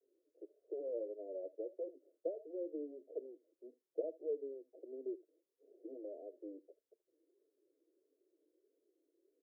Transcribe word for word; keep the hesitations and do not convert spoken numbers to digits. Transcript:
to share and all that stuff. So that's where the com- that's where the comedic humor of the